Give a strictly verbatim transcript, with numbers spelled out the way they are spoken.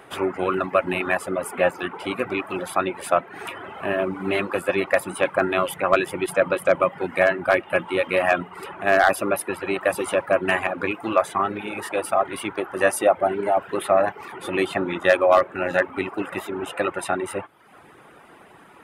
Through roll number, name, SMS, gadget, ठीक है, बिल्कुल आसानी के साथ नेम के ज़रिए कैसे चेक करना है उसके हवाले से भी स्टेप बाय स्टेप आपको गाइड कर दिया गया है। एसएमएस के ज़रिए कैसे चेक करना है बिल्कुल आसानी इसके साथ, इसी पे जैसे आप आएंगे आपको सारा सोल्यूशन मिल जाएगा और अपना रिजल्ट बिल्कुल किसी मुश्किल परेशानी से